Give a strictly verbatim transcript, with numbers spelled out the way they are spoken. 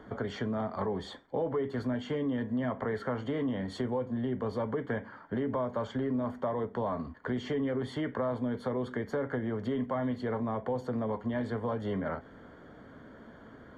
крещена Русь. Оба эти значения дня происхождения сегодня либо забыты, либо отошли на второй план. Крещение Руси празднуется Русской Церковью в день памяти равноапостольного князя Владимира.